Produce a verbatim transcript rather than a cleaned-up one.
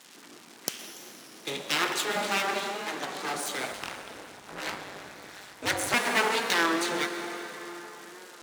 The after accounting and the post accounting. Let's talk about the down to